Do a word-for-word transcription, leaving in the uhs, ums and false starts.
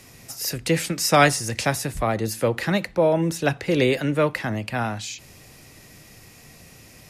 of different sizes are classified as volcanic bombs, lapilli, and volcanic ash.